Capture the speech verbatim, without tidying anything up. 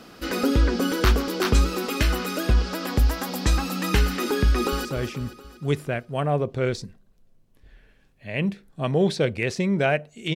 With that one other person. And I'm also guessing that